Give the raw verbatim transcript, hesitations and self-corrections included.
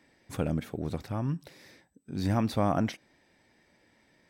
Unfall damit verursacht haben. Sie haben zwar anschließend